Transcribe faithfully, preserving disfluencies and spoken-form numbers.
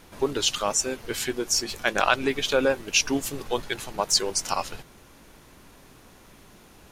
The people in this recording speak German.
Bundesstraße befindet sich eine Anlegestelle mit Stufen und Informationstafel.